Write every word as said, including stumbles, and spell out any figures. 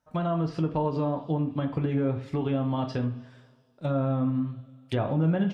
Mein Name ist Philipp Hauser und mein Kollege Florian Martin. Ähm, ja, und im Management